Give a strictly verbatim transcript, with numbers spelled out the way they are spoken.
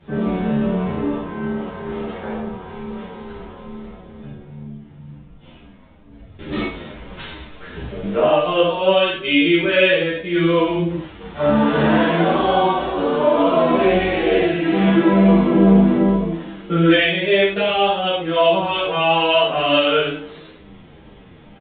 The Lord be with you. And also with you. Lift up your hearts.